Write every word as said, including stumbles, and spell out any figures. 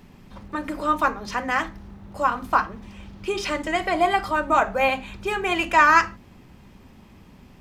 มันคือความฝันของฉันนะความฝันที่ฉันจะได้ไปเล่นละครบรอดเวย์ที่อเมริกา